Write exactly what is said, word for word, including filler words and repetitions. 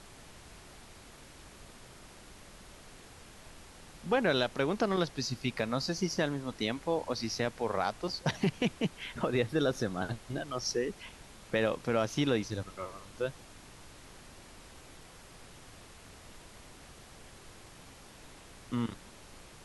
Bueno, la pregunta no la especifica. No sé si sea al mismo tiempo o si sea por ratos o días de la semana, no sé. Pero, pero así lo dice la pregunta. Mm,